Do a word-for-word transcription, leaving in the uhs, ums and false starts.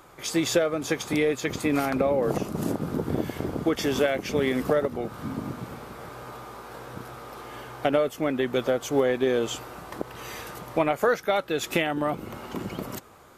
sixty-seven, sixty-eight, sixty-nine dollars, which is actually incredible. I know it's windy, but that's the way it is. When I first got this camera,